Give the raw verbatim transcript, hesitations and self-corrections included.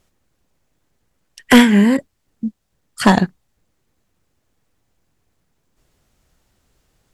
อ่าค่ะ